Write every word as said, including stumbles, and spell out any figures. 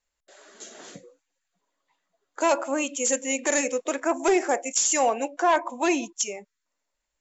как выйти из этой игры тут только выход и все ну как выйти